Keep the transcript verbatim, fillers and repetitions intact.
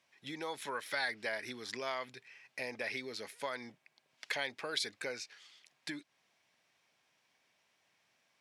you know for a fact that he was loved and that he was a fun, kind person, because through